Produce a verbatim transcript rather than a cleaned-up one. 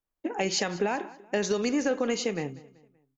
Eixamplar els dominis del coneixement.